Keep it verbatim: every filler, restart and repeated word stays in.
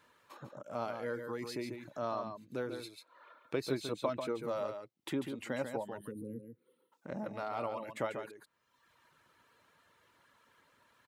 uh, Eric Racy. Um, there's basically a bunch of uh, tubes and transformers in there, and uh, I don't want to try to